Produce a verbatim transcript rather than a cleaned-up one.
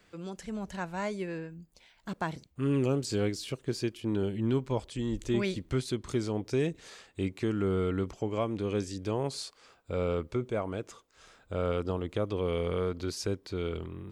montrer mon travail euh, à Paris. Mmh, ouais, c'est vrai, sûr que c'est une, une opportunité oui. qui peut se présenter et que le, le programme de résidence euh, peut permettre euh, dans le cadre euh, de cette, euh,